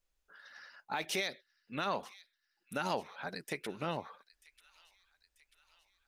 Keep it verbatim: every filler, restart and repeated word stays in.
I can't. No. No. I didn't take the no.